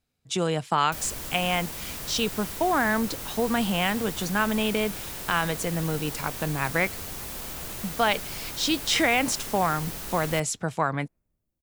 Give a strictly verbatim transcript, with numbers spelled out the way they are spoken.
Julia Fox, and she performed Hold My Hand, which was nominated. Um, it's in the movie Top Gun Maverick. But she transformed for this performance.